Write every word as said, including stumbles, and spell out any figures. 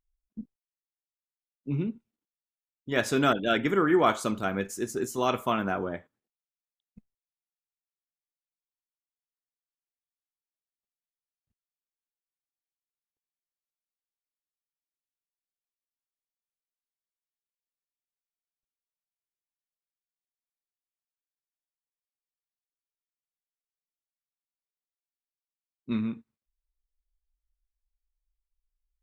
Hmm. Yeah, so no, uh, give it a rewatch sometime. It's it's it's a lot of fun in that way. Hmm.